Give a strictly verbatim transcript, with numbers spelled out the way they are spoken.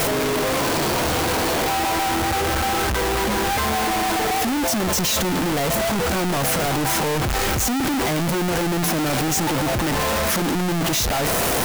vierundzwanzig Stunden Live-Programm auf Radio Froh sind den Einwohnerinnen von Aarwiesen gewidmet, von ihnen gestaltet.